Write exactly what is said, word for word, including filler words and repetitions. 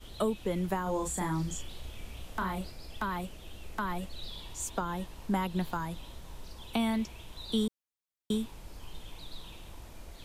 Open vowel sounds. I, I, I, spy, magnify. And E, E.